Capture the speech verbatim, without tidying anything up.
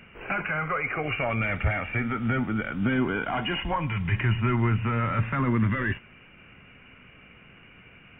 Okay, I've got your course on there, Patsy. The, the, the, the, I just wondered because there was uh, a fellow with a very